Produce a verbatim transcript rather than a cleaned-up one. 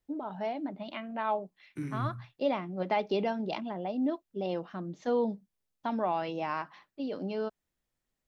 bún bò Huế mình hay ăn đâu. Ừ. Đó, ý là người ta chỉ đơn giản là lấy nước lèo hầm xương, xong rồi à, ví dụ như